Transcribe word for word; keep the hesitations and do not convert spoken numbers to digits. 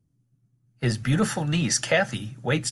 His beautiful niece Cathy waits.